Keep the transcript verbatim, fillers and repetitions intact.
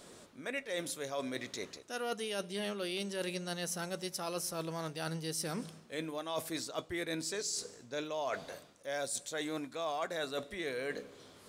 Many times we have meditated. తర్వాత ఈ అధ్యాయంలో ఏం జరిగిందనే సంగతి చాలా సార్లు మనం ధ్యానం చేశాం. In one of his appearances, the Lord, as triune God, has appeared